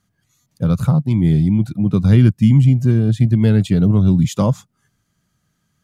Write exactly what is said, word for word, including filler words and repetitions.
Ja, dat gaat niet meer. Je moet, moet dat hele team zien te, zien te managen en ook nog heel die staf.